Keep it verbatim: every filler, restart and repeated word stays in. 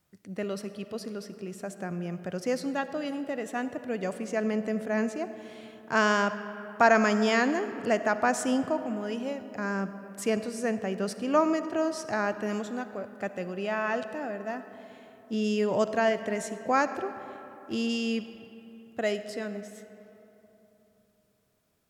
de los equipos y los ciclistas también. Pero sí es un dato bien interesante, pero ya oficialmente en Francia. Uh, para mañana, la etapa cinco, como dije, uh, ciento sesenta y dos kilómetros, uh, tenemos una categoría alta, ¿verdad? Y otra de tres y cuatro, y predicciones.